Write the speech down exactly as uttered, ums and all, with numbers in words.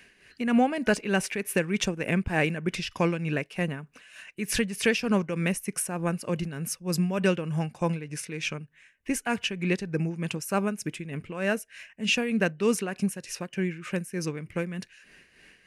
In a moment that illustrates the reach of the empire in a British colony like Kenya, its registration of Domestic Servants Ordinance was modelled on Hong Kong legislation. This act regulated the movement of servants between employers, ensuring that those lacking satisfactory references of employment